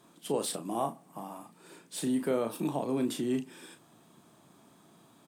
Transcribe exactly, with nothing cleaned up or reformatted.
做什么啊，是一个很好的问题。